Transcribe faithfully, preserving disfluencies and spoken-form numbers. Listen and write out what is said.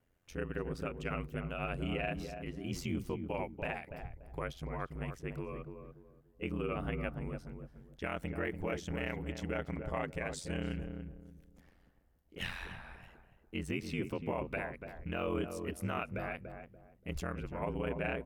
Tributor, what's up, Jonathan? Uh, he asks, is E C U football back? Question mark, thanks, Igloo. Igloo, I'll hang up and listen. Jonathan, great question, man. We'll get you back on the podcast soon. Yeah. Is E C U football back? No, it's it's not back in terms of all the way back,